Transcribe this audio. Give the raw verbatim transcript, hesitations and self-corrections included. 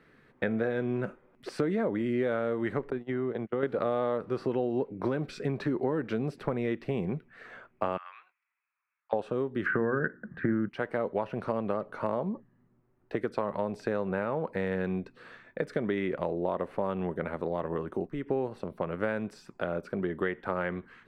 And then, so yeah, we uh, we hope that you enjoyed uh, this little glimpse into Origins twenty eighteen. Um, also, be sure to check out WashingCon dot com. Tickets are on sale now, and it's going to be a lot of fun. We're going to have a lot of really cool people, some fun events. Uh, it's going to be a great time.